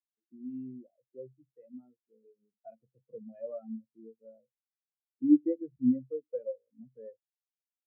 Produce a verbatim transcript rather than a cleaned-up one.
sí, sí hay sistemas de, para que se promuevan, así, o sea, sí tiene crecimiento, pero no sé,